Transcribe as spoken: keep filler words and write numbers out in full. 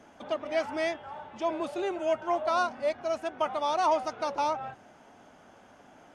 उत्तर प्रदेश में जो मुस्लिम वोटरों का एक तरह से बंटवारा हो सकता था,